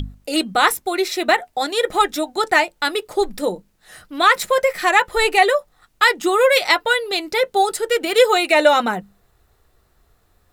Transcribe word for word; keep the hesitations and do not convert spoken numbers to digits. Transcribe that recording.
এই বাস পরিষেবার অনির্ভরযোগ্যতায় আমি ক্ষুব্ধ। মাঝপথে খারাপ হয়ে গেল আর জরুরি অ্যাপয়েন্টমেন্টটায় পৌঁছতে দেরি হয়ে গেল আমার!